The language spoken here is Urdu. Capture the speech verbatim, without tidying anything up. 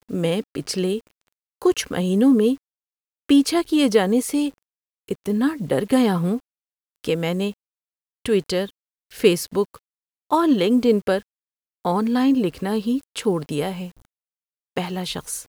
میں پچھلے کچھ مہینوں میں پیچھا کیے جانے سے اتنا ڈر گیا ہوں کہ میں نے ٹویٹر، فیس بک اور linked in per on line لکھنا ہی چھوڑ دیا ہے۔ (پہلا شخص)